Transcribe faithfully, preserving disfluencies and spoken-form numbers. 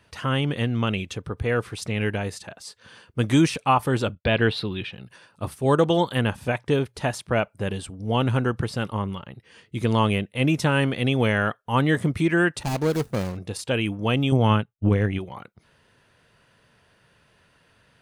time and money to prepare for standardized tests. Magoosh offers a better solution, affordable and effective test prep that is one hundred percent online. You can log in anytime, anywhere, on your computer, tablet, or phone to study when you want, where you want.